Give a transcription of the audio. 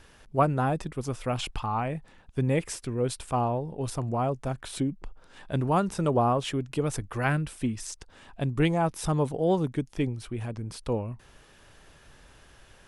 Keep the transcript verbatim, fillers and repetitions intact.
One night it was a thrush pie, the next a roast fowl or some wild duck soup, and once in a while she would give us a grand feast, and bring out some of all the good things we had in store.